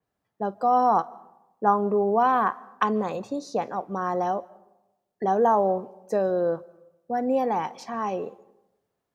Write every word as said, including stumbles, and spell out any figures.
แล้วก็ลองดูว่าอันไหนที่เขียนออกมาแล้วแล้วเราเจอว่าเนี่ยแหละใช่